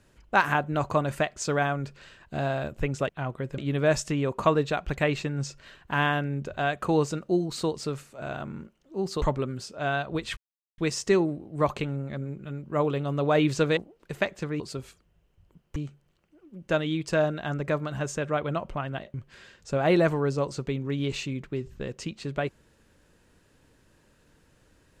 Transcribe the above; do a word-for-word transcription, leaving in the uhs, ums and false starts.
That had knock-on effects around uh, things like algorithm university or college applications, and uh, caused an all sorts of um, all sorts of problems, uh, which we're still rocking and, and rolling on the waves of it. Effectively, lots of done a U-turn, and the government has said, right, we're not applying that. So A-level results have been reissued with the teachers' base.